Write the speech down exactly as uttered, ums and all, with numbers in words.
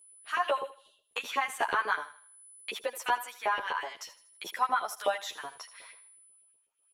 Hallo, ich heiße Anna. Ich bin zwanzig Jahre alt. Ich komme aus Deutschland.